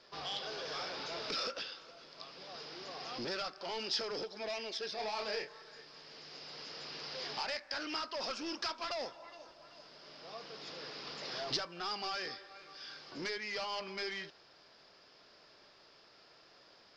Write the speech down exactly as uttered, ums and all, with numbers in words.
मेरा कौम से और हुक्मरानों से सवाल है, अरे कलमा तो हजूर का पढ़ो। जब नाम आए मेरी आन मेरी